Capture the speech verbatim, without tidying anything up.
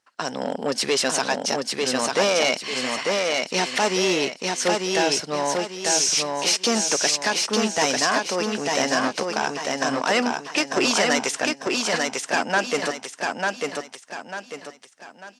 あのモチベーション下がっちゃうので、やっぱりやっぱりその試験とか資格みたいなトーイックみたいなのとかあのあれも結構いいじゃないですか。結構いいじゃないですか。何点取ってですか。何点取ってですか。何点取ってですか。何点